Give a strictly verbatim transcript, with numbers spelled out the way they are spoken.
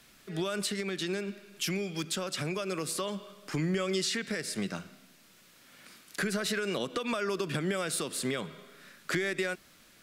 무한 책임을 지는 주무부처 장관으로서 분명히 실패했습니다. 그 사실은 어떤 말로도 변명할 수 없으며 그에 대한